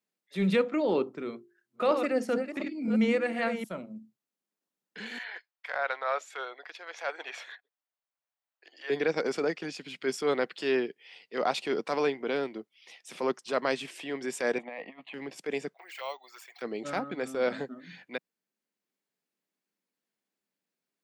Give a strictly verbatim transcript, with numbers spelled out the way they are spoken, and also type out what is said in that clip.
De um dia pro outro. Qual seria a sua primeira reação? Cara, nossa, eu nunca tinha pensado nisso. E é engraçado, eu sou daquele tipo de pessoa, né? Porque eu acho que eu tava lembrando, você falou que já mais de filmes e séries, né? E eu tive muita experiência com jogos, assim, também, sabe? Nessa, uhum.